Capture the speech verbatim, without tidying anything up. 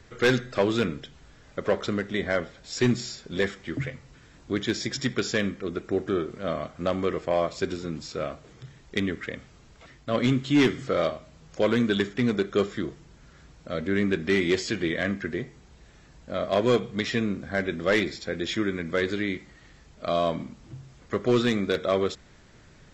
twelve thousand approximately have since left Ukraine, which is sixty percent of the total uh, number of our citizens uh, in Ukraine. Now in Kiev, uh, following the lifting of the curfew uh, during the day yesterday and today, uh, our mission had advised, had issued an advisory um, proposing that our